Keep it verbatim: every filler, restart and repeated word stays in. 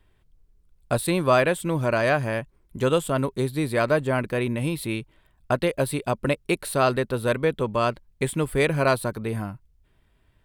ਅਸੀਂ ਵਾਇਰਸ ਨੂੰ ਹਰਾਇਆ ਹੈ ਜਦੋਂ ਸਾਨੂੰ ਇਸ ਦੀ ਜ਼ਿਆਦਾ ਜਾਣਕਾਰੀ ਨਹੀਂ ਸੀ ਅਤੇ ਅਸੀਂ ਆਪਣੇ ਇੱਕ ਸਾਲ ਦੇ ਤਜਰਬੇ ਤੋਂ ਬਾਅਦ ਇਸ ਨੂੰ ਫਿਰ ਹਰਾ ਸਕਦੇ ਹਾਂ।